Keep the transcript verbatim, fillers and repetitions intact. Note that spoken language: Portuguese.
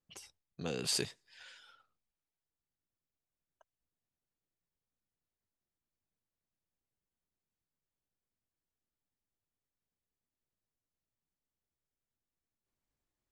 Mas sim.